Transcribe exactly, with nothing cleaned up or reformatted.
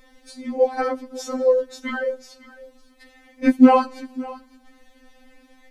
So you will have a similar experience. If not, if not,